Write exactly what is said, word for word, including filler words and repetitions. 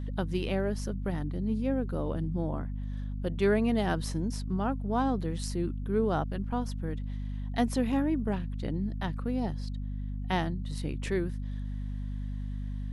of the heiress of Brandon a year ago and more, but during an absence Mark Wilder's suit grew up and prospered, and Sir Harry Bracton acquiesced, and, to say truth,